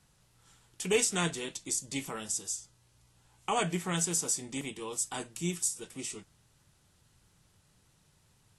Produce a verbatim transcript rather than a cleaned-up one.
Today's nugget is differences. Our differences as individuals are gifts that we should